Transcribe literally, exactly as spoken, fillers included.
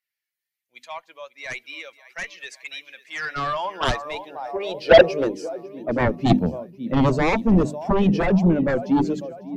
We talked about the idea of prejudice can even appear in our own lives, making prejudgments about people. And it was often this prejudgment about Jesus Christ